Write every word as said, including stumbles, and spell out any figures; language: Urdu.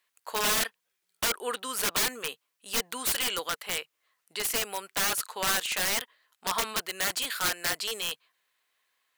کھوار اور اردو زبان میں یہ دوسری لغت ہے جسے ممتاز کھوار شاعر محمد ناجی خان ناجی نے